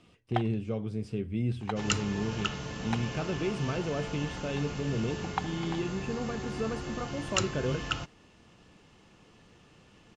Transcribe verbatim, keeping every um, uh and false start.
tem jogos em serviço, jogos em nuvem, e cada vez mais eu acho que a gente tá indo para um momento que a gente não vai precisar mais comprar console, cara. Eu